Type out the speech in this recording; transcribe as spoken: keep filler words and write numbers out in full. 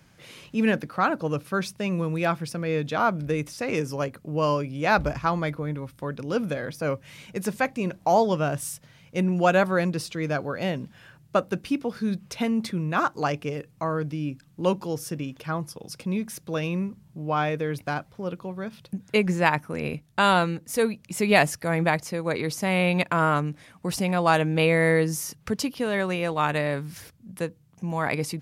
Even at the Chronicle, the first thing when we offer somebody a job, they say is like, well, yeah, but how am I going to afford to live there? So it's affecting all of us in whatever industry that we're in. But the people who tend to not like it are the local city councils. Can you explain why there's that political rift? Exactly. Um, so, so yes, going back to what you're saying, um, we're seeing a lot of mayors, particularly a lot of the more, I guess you'd